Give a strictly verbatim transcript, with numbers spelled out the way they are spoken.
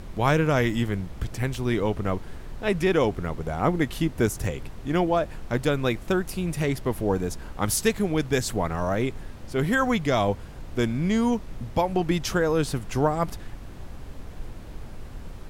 Why did I even potentially open up? I did open up with that. I'm going to keep this take. You know what? I've done like thirteen takes before this. I'm sticking with this one, all right? So here we go. The new Bumblebee trailers have dropped.